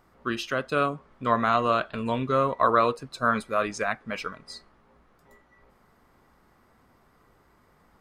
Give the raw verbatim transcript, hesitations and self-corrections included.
Ristretto, normale, and lungo are relative terms without exact measurements.